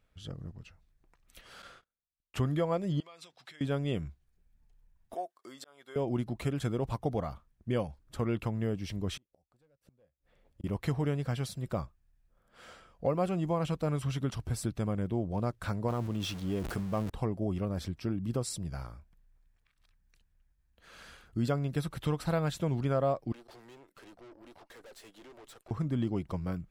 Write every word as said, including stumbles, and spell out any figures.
시작을 해보죠. 존경하는 이만석 국회의장님, 꼭 의장이 되어 우리 국회를 제대로 바꿔보라 며 저를 격려해 주신 것이 엊그제 같은데 이렇게 호련히 가셨습니까? 얼마 전 입원하셨다는 소식을 접했을 때만 해도 워낙 강건한 분이시기에 금방 털고 일어나실 줄 믿었습니다. 의장님께서 그토록 사랑하시던 우리나라, 우리 국민, 그리고 우리 국회가 제기를 못 찾고 흔들리고 있건만